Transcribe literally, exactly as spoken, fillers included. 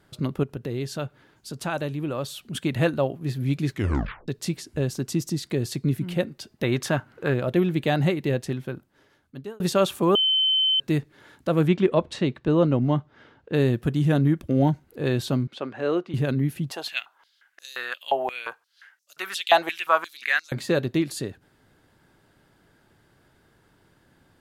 sådan noget på et par dage, så, så tager det alligevel også måske et halvt år, hvis vi virkelig skal have statistisk, statistisk signifikant data, øh, og det vil vi gerne have i det her tilfælde. Men det har vi så også fået. Det, der var virkelig optake bedre numre øh, på de her nye brugere, øh, som, som havde de her nye features her. Øh, og, øh, og det vi så gerne ville, det var, at vi ville gerne lancere det dels til